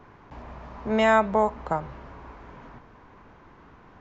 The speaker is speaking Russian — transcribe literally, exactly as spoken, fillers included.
mia bocca